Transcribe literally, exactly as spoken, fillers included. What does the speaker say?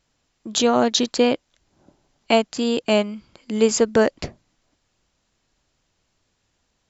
Georgette Attie and Lizabeth